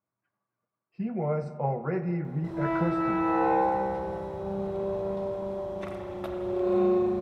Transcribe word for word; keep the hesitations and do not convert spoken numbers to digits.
He was already reaccustomed.